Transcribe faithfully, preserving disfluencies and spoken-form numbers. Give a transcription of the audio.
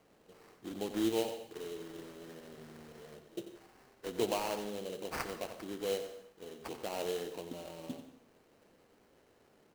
Il motivo eh, è domani, nelle prossime partite, eh, giocare con